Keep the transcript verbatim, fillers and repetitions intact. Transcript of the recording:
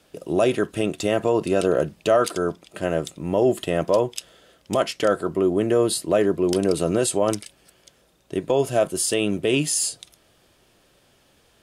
lighter pink Tampo, the other a darker kind of mauve Tampo. Much darker blue windows, lighter blue windows on this one. They both have the same base.